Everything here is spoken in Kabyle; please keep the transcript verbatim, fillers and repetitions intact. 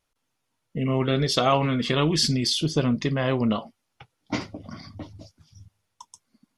Imawlan-is ɛawnen kra wid sen-yessutren timɛiwna.